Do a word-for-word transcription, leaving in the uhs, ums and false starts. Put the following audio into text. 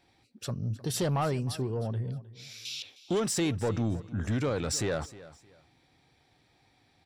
sådan, det ser meget ens ud over det hele. Uanset hvor du lytter eller ser